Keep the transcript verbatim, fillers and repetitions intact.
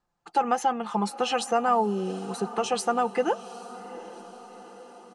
اكتر مثلا من خمستاشر سنة و16 سنة وكده.